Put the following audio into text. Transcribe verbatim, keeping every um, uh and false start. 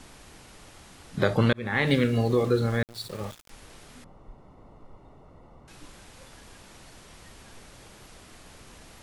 ده كنا بنعاني من الموضوع ده زمان الصراحة.